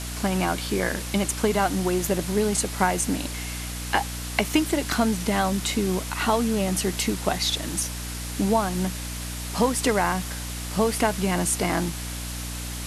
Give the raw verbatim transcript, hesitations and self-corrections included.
playing out here, and it's played out in ways that have really surprised me. I, I think that it comes down to how you answer two questions. One, post-Iraq, post-Afghanistan,